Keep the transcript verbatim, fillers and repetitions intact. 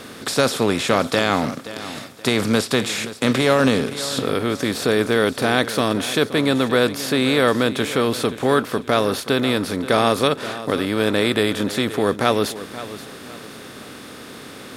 successfully shot down. Dave Mistich, N P R News. The Houthis say their attacks on shipping in the Red Sea are meant to show support for Palestinians in Gaza, where the U N aid agency for a Palestinian